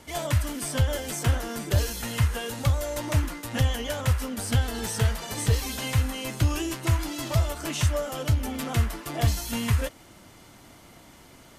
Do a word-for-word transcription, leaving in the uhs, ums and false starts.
Hayatım sensen, derdi dermanım, hayatım sensen. Sevgini duydum bakışlarından, ehdi